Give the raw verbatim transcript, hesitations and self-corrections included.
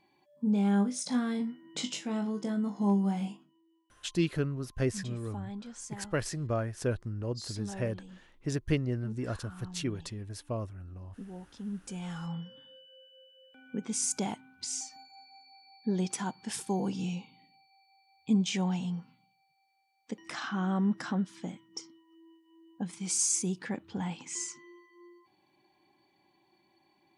Now it's time to travel down the hallway. Steichen was pacing the room, expressing by certain nods of his head his opinion of the utter fatuity of his father-in-law. Walking down, with the steps lit up before you, enjoying the calm comfort of this secret place.